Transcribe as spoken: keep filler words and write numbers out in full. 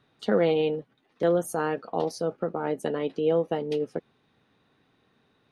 terrain, De La Salle also provides an ideal venue for